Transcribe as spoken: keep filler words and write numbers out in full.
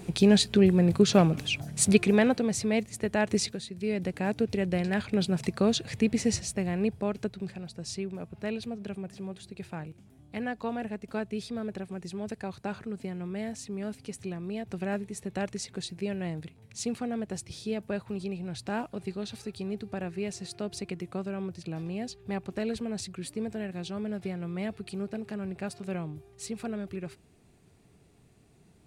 ανακοίνωση του λιμενικού σώματος. Συγκεκριμένα το μεσημέρι της Τετάρτης είκοσι δύο Νοεμβρίου, ο τριανταενάχρονος ναυτικός χτύπησε σε στεγανή πόρτα του μηχανοστασίου με αποτέλεσμα τον τραυματισμό του στο κεφάλι. Ένα ακόμα εργατικό ατύχημα με τραυματισμό δεκαοκτάχρονου διανομέα σημειώθηκε στη Λαμία το βράδυ της Τετάρτης είκοσι δύο Νοεμβρίου. Σύμφωνα με τα στοιχεία που έχουν γίνει γνωστά, ο οδηγός αυτοκινήτου παραβίασε στόπ σε κεντρικό δρόμο της Λαμίας με αποτέλεσμα να συγκρουστεί με τον εργαζόμενο διανομέα που κινούταν κανονικά στο δρόμο. Σύμφωνα με πληροφορίες.